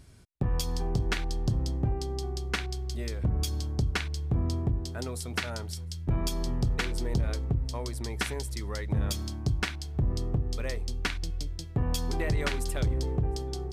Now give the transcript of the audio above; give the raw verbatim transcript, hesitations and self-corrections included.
Yeah, I know sometimes things may not always make sense to you right now, but hey, what Daddy always tell you,